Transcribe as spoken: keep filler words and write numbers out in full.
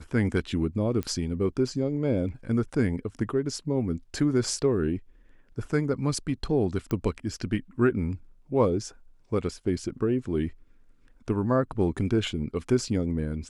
The thing that you would not have seen about this young man, and the thing of the greatest moment to this story, the thing that must be told if the book is to be written, was, let us face it bravely, the remarkable condition of this young man's